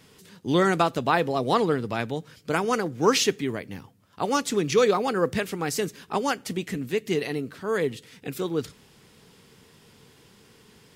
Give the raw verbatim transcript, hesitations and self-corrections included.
learn about the Bible. I want to learn the Bible, but I want to worship you right now. I want to enjoy you. I want to repent from my sins. I want to be convicted and encouraged and filled with